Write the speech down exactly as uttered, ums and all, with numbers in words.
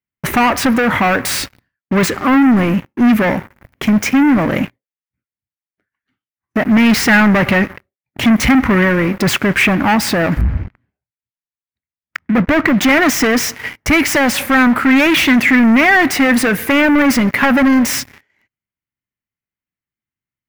The thoughts of their hearts was only evil continually. That may sound like a contemporary description also. The book of Genesis takes us from creation through narratives of families and covenants